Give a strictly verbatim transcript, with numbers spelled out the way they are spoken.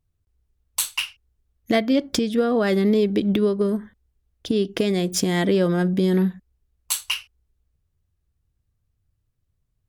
Ladit ticwa owaco ni bidwogo ki Kenya i ceng aryo mabino.